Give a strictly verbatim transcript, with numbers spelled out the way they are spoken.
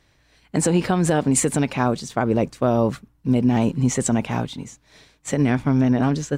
And so he comes up and he sits on a couch. It's probably like twelve midnight, and he sits on a couch and he's sitting there for a minute. I'm just